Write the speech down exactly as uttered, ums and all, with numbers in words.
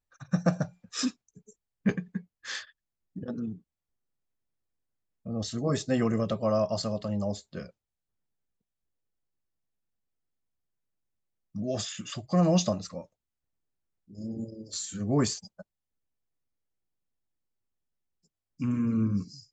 いや、でも、あのすごいですね。夜型から朝型に直すって。うわ、すそっから直したんですか？おー、すごいっすね。うーん。